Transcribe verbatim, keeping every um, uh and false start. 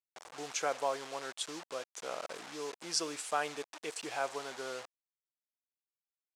Boom Trap Volume one or two, but uh, you'll easily find it if you have one of the